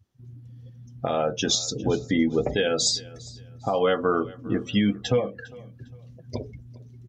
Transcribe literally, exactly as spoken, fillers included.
uh, just would be with this. However, if you took